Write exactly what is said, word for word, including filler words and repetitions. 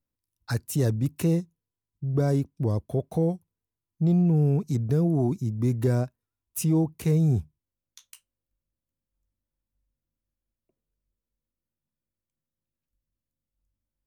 àti Àbíkẹ́ gba ipò àkọ́kọ́ nínú ìdánwò ìgbéga tí ó kẹ́yìn.